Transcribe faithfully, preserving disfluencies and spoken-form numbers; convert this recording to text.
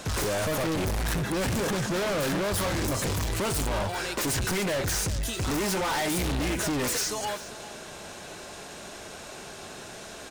Yeah, fucking, fuck you. No, no, you know what's fucking, okay, first of all, this Kleenex, the reason why I even need Kleenex